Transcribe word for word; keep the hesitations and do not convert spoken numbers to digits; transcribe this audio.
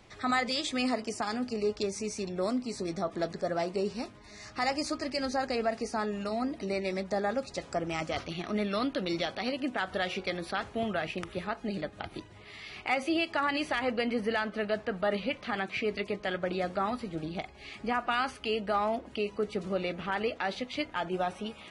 हमारे देश में हर किसानों के लिए केसीसी लोन की सुविधा उपलब्ध करवाई गई है। हालांकि सूत्र के अनुसार कई बार किसान लोन लेने में दलालों के चक्कर में आ जाते हैं। उन्हें लोन तो मिल जाता है, लेकिन प्राप्त राशि के अनुसार पूर्ण राशि इनके हाथ नहीं लग पाती। ऐसी ही कहानी साहिबगंज जिला अंतर्गत बरहेट थाना क्षेत्र के तलबड़िया गांव से जुड़ी है, जहां पास के गांव के कुछ भोले भाले अशिक्षित आदिवासी